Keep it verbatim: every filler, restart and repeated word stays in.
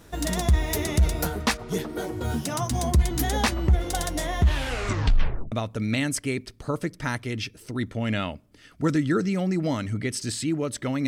About the Manscaped Perfect Package three point oh. Whether you're the only one who gets to see what's going